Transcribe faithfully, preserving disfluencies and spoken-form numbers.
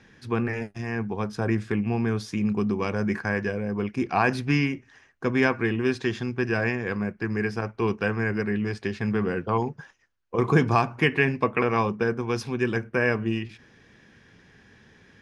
बने हैं, बहुत सारी फिल्मों में उस सीन को दोबारा दिखाया जा रहा है। बल्कि आज भी कभी आप रेलवे स्टेशन पे जाएं, मैं तो मेरे साथ तो होता है, मैं अगर रेलवे स्टेशन पे बैठा हूं और कोई भाग के ट्रेन पकड़ रहा होता है तो बस मुझे लगता है अभी